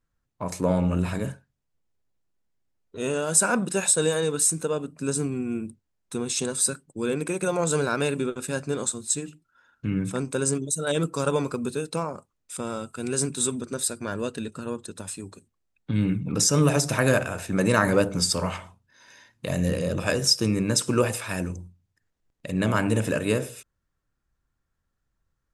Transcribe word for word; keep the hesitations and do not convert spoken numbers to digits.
عطلان ولا حاجة؟ إيه، ساعات بتحصل يعني، بس انت بقى بت... لازم تمشي نفسك، ولان كده كده معظم العماير بيبقى فيها اتنين اسانسير. مم. فانت لازم مثلا ايام الكهرباء ما كانت بتقطع، فكان لازم تظبط نفسك مع الوقت اللي الكهرباء بتقطع فيه وكده. مم. بس أنا لاحظت حاجة في المدينة عجبتني الصراحة. يعني لاحظت إن الناس كل واحد في حاله، إنما عندنا في الأرياف